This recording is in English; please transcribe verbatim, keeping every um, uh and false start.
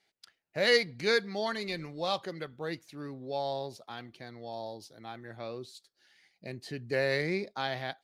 Hey, good morning and welcome to Breakthrough Walls. I'm Ken Walls and I'm your host. And today I have